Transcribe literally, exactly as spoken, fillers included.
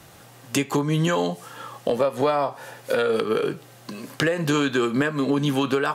des communions, on va voir euh, plein de, de, même au niveau de l'art,